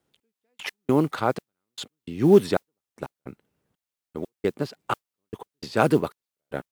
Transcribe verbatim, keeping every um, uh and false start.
میون خاتہٕ بناونس منٛز یوٗت زیادٕ وقت لگان مےٚ ووت ییٚتنس اکھ زیادٕ وقت کران